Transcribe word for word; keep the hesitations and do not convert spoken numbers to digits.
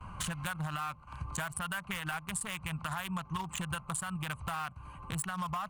शदगर्द हलाक। चारसदा के इलाके से एक इंतहाई मतलूब शिद्दत पसंद गिरफ्तार। इस्लामाबाद